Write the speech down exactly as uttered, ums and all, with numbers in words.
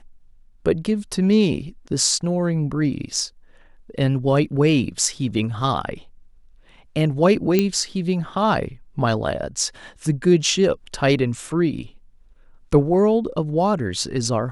But give to me the snoring breeze, and white waves heaving high. And white waves heaving high, my lads, the good ship tight and free. The world of waters is our